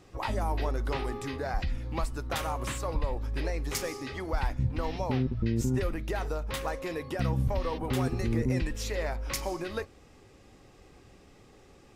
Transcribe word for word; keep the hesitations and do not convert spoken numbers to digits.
Why y'all wanna go and do that? Musta thought I was solo, the name just ain't the U I no more. Still together, like in a ghetto photo with one nigga in the chair, holding liquor.